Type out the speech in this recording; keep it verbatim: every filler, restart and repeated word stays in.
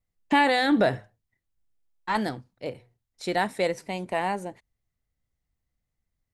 Caramba! Ah, não. É. Tirar férias, ficar em casa.